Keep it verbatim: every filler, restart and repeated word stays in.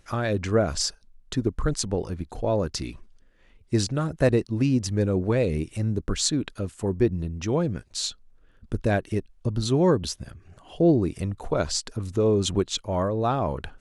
I address to the principle of equality is not that it leads men away in the pursuit of forbidden enjoyments, but that it absorbs them wholly in quest of those which are allowed.